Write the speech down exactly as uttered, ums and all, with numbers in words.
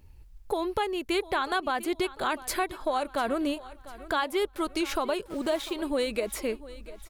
কোম্পানিতে টানা বাজেটে কাটছাঁট হওয়ার কারণে কাজের প্রতি সবাই উদাসীন হয়ে গেছে।